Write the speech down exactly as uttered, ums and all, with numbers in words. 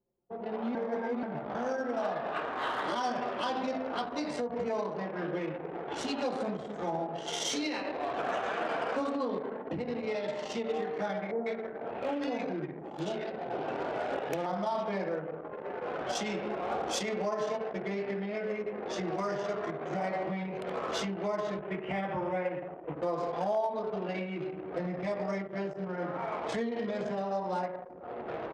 You even heard of. I, I get, I fix her pills every week. She does some strong shit. Those little petty ass shit you're kind of get. Shit. But I'm not better. She, she worshipped the gay community. She worshipped the drag queens. She worshipped the cabaret because all of the ladies in the cabaret dressing room treated Miss Ella like